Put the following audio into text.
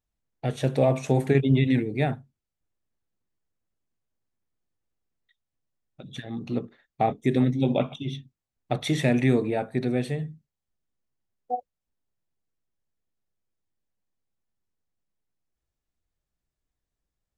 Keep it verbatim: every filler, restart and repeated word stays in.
अच्छा, तो आप सॉफ्टवेयर इंजीनियर हो क्या? अच्छा, मतलब आपकी तो मतलब अच्छी अच्छी सैलरी होगी आपकी तो वैसे।